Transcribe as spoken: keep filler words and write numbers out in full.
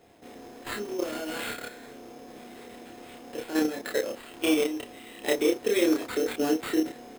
to uh, define my curls. And I did three of my curls, one to